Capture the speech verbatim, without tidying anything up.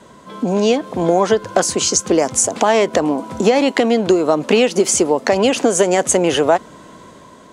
не может осуществляться. Поэтому я рекомендую вам прежде всего, конечно, заняться межеванием.